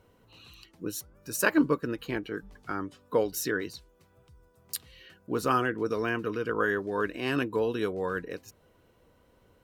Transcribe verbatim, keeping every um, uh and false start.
was the second book in the Cantor um, Gold series. Was honored with a Lambda Literary Award and a Goldie Award at